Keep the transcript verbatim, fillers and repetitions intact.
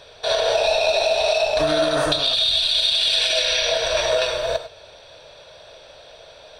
Beleza.